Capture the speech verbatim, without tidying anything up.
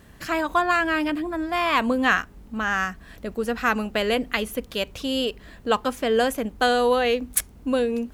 ใครเขาก็ลางานกันทั้งนั้นแหละมึงอ่ะมาเดี๋ยวกูจะพามึงไปเล่นไอซ์สเก็ตที่ Rockefeller Center เว้ยมึง